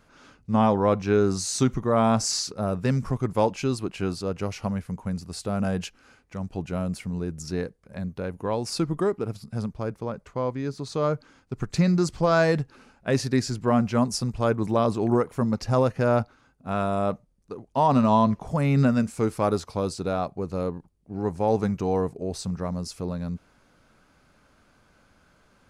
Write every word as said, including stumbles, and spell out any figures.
Nile Rodgers, Supergrass, uh, Them Crooked Vultures, which is uh, Josh Homme from Queens of the Stone Age, John Paul Jones from Led Zepp, and Dave Grohl's supergroup that hasn't played for like twelve years or so. The Pretenders played. A C D C's Brian Johnson played with Lars Ulrich from Metallica. Uh, on and on. Queen, and then Foo Fighters closed it out with a revolving door of awesome drummers filling in.